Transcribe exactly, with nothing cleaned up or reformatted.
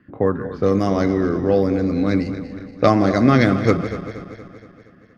quarter. So not like we were rolling in the money. So I'm like, I'm not gonna put